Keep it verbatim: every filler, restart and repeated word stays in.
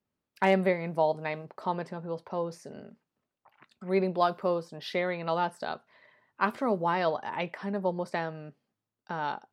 I am very involved and I'm commenting on people's posts and reading blog posts and sharing and all that stuff. After a while, I kind of almost am uh,